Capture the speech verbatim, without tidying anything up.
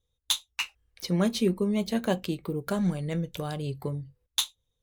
Kimwe kya ikumi eky'akakiikuro kamwe n'emitwaro ikumi.